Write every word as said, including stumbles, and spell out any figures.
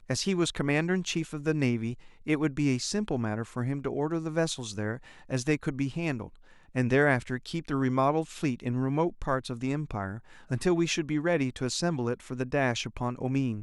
As he was commander-in-chief of the Navy, it would be a simple matter for him to order the vessels there as they could be handled, and thereafter keep the remodeled fleet in remote parts of the empire until we should be ready to assemble it for the dash upon Omin.